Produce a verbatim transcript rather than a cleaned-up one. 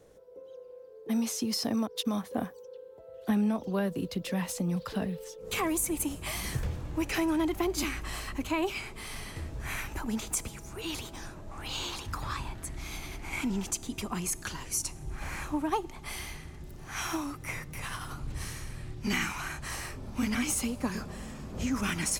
I miss you so much, Martha. I'm not worthy to dress in your clothes. Carrie, sweetie, we're going on an adventure, okay? But we need to be really, really quiet. And you need to keep your eyes closed. All right? Oh, good girl. Now, when I say go, you run as